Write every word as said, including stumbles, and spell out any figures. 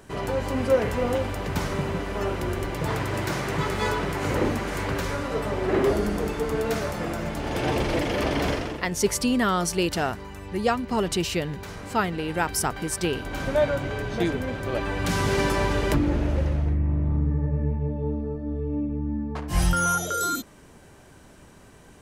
And sixteen hours later, the young politician finally wraps up his day. See you. Bye-bye.